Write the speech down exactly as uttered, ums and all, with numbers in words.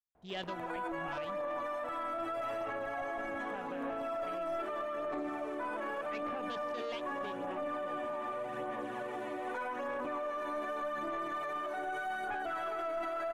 The other white mind. I cover selected.